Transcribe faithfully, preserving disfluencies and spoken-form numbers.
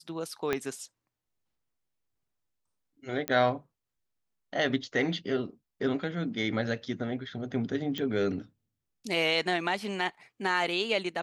duas coisas. Legal. É, beach tennis eu, eu nunca joguei, mas aqui também costuma ter muita gente jogando. É, não, imagina na, na areia ali da